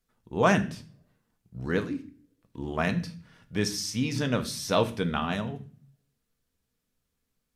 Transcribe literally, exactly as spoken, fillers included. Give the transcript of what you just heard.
Lent? Really? Lent? This season of self-denial?